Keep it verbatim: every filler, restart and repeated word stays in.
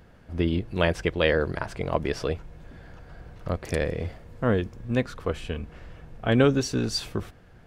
the landscape layer masking, obviously. Okay. All right, next question. I know this is for